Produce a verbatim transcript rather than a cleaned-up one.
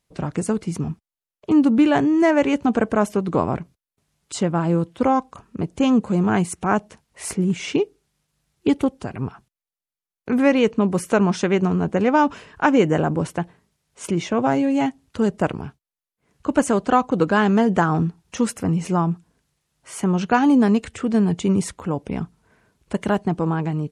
otroke z avtizmom in dobila neverjetno preprost odgovor. Če vaju otrok, medtem ko ima izpad, sliši, je to trma. Verjetno bo s trmo še vedno nadaljeval, a vedela boste, slišal vaju je, to je trma. Ko pa se otroku dogaja meltdown, čustveni zlom, se možgani na nek čuden način izklopijo. Takrat ne pomaga nič.